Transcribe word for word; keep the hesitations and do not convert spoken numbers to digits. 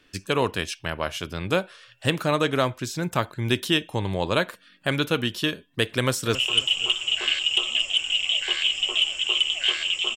fizikler ortaya çıkmaya başladığında hem Kanada Grand Prix'sinin takvimdeki konumu olarak hem de tabii ki bekleme sırası